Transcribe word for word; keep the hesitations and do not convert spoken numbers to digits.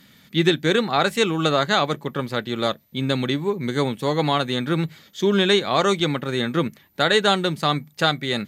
இதில் பெரும் அரசியல் உள்ளதாக அவர் குற்றம் சாட்டியுள்ளார். இந்த முடிவு மிகவும் சோகமானது என்றும் சூழ்நிலை ஆரோக்கியமற்றது என்றும் தடை தாண்டும் சாம்பியன்